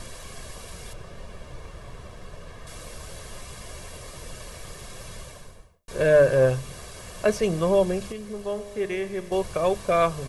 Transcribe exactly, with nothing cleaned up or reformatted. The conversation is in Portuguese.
É, é. Assim, normalmente eles não vão querer rebocar o carro,